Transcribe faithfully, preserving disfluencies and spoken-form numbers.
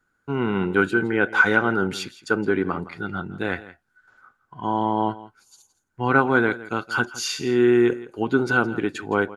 음, 요즘이야 다양한 음식점들이 많기는 한데, 어, 뭐라고 해야 될까? 같이 모든 사람들이 좋아했던